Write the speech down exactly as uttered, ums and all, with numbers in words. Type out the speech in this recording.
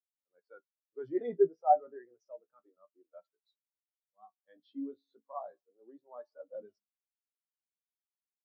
And I said, because you need to decide whether you're going to sell the company, not the investors. Wow. And she was surprised. And the reason why I said that is